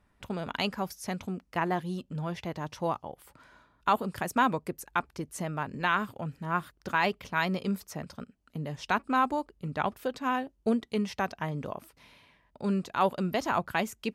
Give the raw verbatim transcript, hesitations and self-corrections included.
im Einkaufszentrum Galerie Neustädter Tor auf. Auch im Kreis Marburg gibt es ab Dezember nach und nach drei kleine Impfzentren. In der Stadt Marburg, in Daubtwürtal und in Stadt Allendorf. Und auch im Wetteraukreis gibt